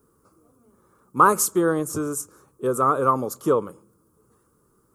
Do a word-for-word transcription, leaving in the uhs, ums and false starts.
My experiences is it almost killed me.